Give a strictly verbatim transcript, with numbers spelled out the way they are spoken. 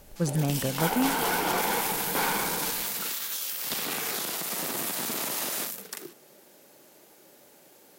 Was the man good looking?